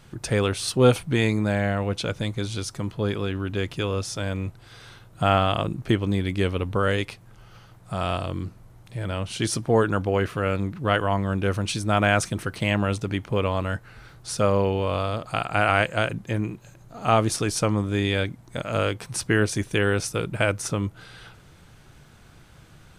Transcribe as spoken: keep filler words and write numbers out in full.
Taylor Swift being there, which I think is just completely ridiculous, and uh, people need to give it a break. Um, you know, she's supporting her boyfriend, right, wrong, or indifferent. She's not asking for cameras to be put on her. So, uh, I, I, I, and obviously some of the uh, uh, conspiracy theorists that had some